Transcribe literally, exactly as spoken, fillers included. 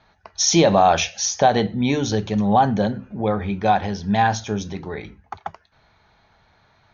Siavash studied music in London, where he got his master's degree.